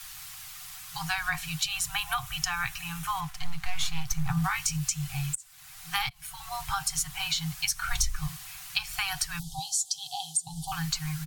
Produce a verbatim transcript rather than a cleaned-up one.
Although refugees may not be directly involved in negotiating and writing T As, their informal participation is critical if they are to embrace T As and voluntary